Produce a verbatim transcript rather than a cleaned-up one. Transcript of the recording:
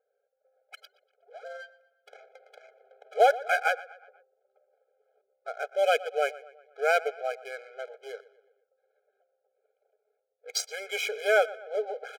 What? I, I, I thought I could, like, grab it like in Metal Gear. Extinguisher? Yeah. What, what?